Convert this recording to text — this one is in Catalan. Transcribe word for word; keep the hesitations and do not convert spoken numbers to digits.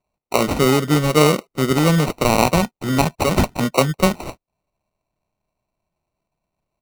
El seu ordinador podria mostrar ara imatges en comptes